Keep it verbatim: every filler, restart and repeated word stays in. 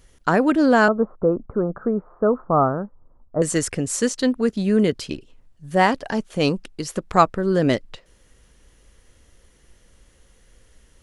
I would allow the state to increase so far as is consistent with unity. That, I think, is the proper limit.